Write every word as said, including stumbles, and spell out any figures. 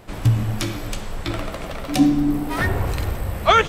Earth